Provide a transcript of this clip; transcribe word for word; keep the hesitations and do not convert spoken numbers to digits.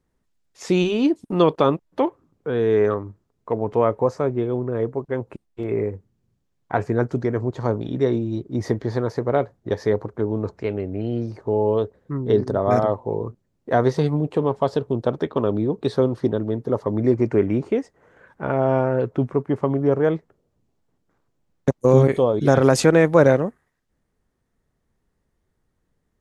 Sí, no tanto. eh, Como toda cosa, llega una época en que al final tú tienes mucha familia y, y se empiezan a separar, ya sea porque algunos tienen hijos, el Mm, claro. trabajo. A veces es mucho más fácil juntarte con amigos que son finalmente la familia que tú eliges a tu propia familia real. O, ¿Tú eh, todavía la relación es buena, ¿no?